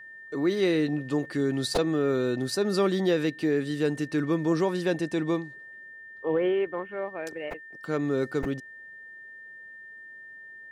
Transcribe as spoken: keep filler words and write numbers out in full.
Oui, et donc euh, nous sommes euh, nous sommes en ligne avec euh, Viviane Tettelbaum. Bonjour Viviane Tettelbaum. Oui, bonjour euh, Blaise. Comme euh, comme le dit